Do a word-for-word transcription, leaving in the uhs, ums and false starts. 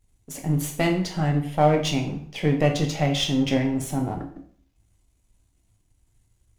and spend time foraging through vegetation during the summer.